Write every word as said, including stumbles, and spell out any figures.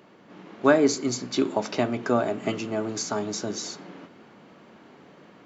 Where IS Institute of Chemical and Engineering Sciences